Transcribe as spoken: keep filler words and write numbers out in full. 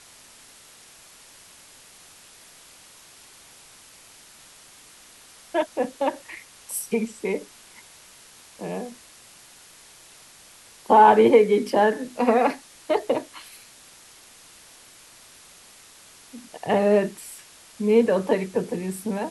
Seksi. Ee, Tarihe geçen. Evet. Neydi o tarikatın ismi?